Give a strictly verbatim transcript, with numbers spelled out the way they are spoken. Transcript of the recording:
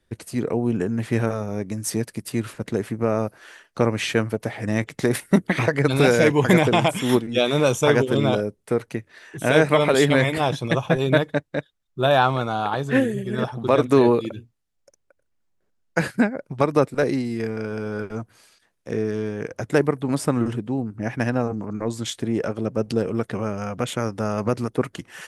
كتير قوي لان فيها جنسيات كتير، فتلاقي في بقى كرم الشام فاتح هناك، تلاقي في حاجات انا سايبه حاجات هنا السوري، يعني انا سايبه حاجات هنا، التركي. اه سايب راح كرم الاقيه الشام هنا هناك. عشان اروح عليه هناك. لا يا عم، انا عايز المليون جنيه اروح اكل بيهم حاجه برضو جديده. برضو هتلاقي آه، آه، هتلاقي برضو مثلا الهدوم. يعني احنا هنا لما بنعوز نشتري اغلى بدله يقول لك يا باشا ده بدله تركي.